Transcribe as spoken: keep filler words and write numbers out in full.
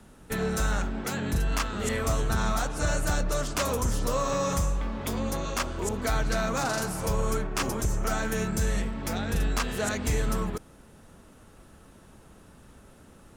Не волноваться за то, что ушло. У каждого свой путь правильный. Закинув